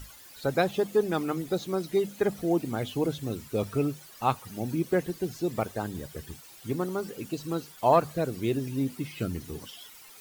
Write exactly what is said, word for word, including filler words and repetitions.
سداہ شیتھ تہٕ نمنمتس منٛز گٔیہِ ترٛےٚ فوج میسورس منٛز دٲخٕل، اکھ ممبئی پٮ۪ٹھٕ تہٕ زٕ برطانیہ پٮ۪ٹھٕ، یِمن منٛز أکِس منٛز آرتھر ویلزلی تہِ شٲمِل اوس۔